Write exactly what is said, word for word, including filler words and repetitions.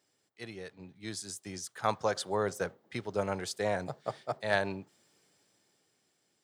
idiot and uses these complex words that people don't understand. And